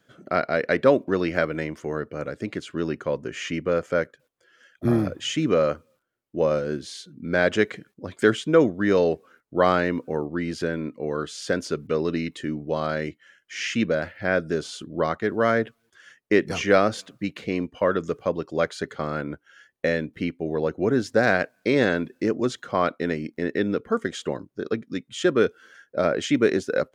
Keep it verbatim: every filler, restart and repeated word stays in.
I, I, I don't really have a name for it, but I think it's really called the Shiba effect. Mm. Uh, Shiba was magic. Like there's no real rhyme or reason or sensibility to why Shiba had this rocket ride. It yeah. just became part of the public lexicon, and people were like, "What is that?" And it was caught in a in, in the perfect storm. Like, like Shiba, uh, Shiba is a